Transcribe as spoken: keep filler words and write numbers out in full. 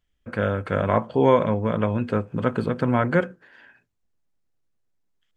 ك... كألعاب قوة، أو بقى لو أنت مركز أكتر مع الجري.